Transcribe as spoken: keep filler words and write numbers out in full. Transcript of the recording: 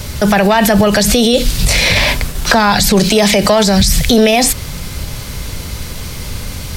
per WhatsApp o el que sigui, que sortir a fer coses, i més